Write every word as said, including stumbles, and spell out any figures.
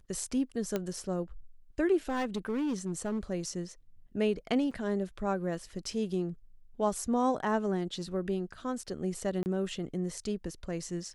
the steepness of the slope, thirty-five degrees in some places, made any kind of progress fatiguing, while small avalanches were being constantly set in motion in the steepest places.